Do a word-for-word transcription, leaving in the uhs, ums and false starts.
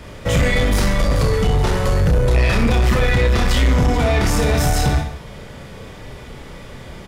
Dreams, and I pray that you exist.